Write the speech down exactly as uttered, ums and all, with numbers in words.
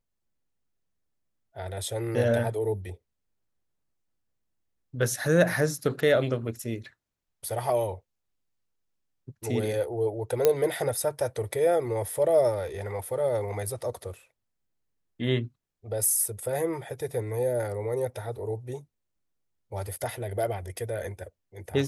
علشان اتحاد يا اوروبي. بس حاسس حاسس تركيا انضف بكتير. بصراحة اه. و... كتير يعني. و... وكمان المنحة نفسها بتاعت تركيا موفرة، يعني موفرة مميزات اكتر. امم. بس فاهم حتة ان هي رومانيا اتحاد اوروبي، وهتفتح لك بقى بعد كده. انت انت